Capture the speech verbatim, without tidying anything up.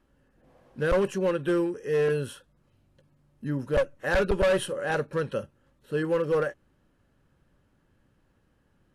Now what you want to do is you've got add a device or add a printer. So you want to go to